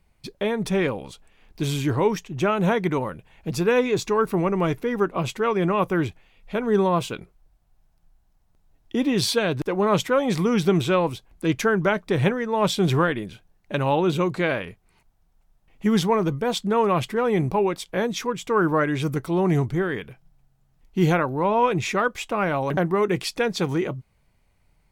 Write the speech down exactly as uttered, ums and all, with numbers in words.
and Tales. This is your host, John Hagedorn, and today a story from one of my favorite Australian authors, Henry Lawson. It is said that when Australians lose themselves, they turn back to Henry Lawson's writings, and all is okay. He was one of the best-known Australian poets and short story writers of the colonial period. He had a raw and sharp style and wrote extensively about